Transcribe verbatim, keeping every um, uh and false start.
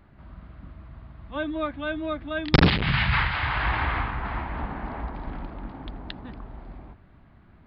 Klein more, klein more, klein more.